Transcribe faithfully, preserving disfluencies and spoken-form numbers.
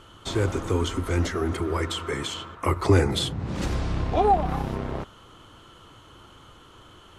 said that those who venture into white space are cleansed.